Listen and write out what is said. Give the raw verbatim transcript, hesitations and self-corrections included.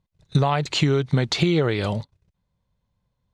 light-cured material.